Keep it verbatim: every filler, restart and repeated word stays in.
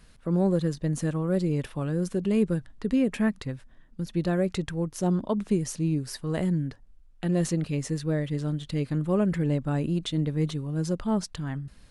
From all that has been said already, it follows that labour, to be attractive, must be directed towards some obviously useful end, unless in cases where it is undertaken voluntarily by each individual as a pastime.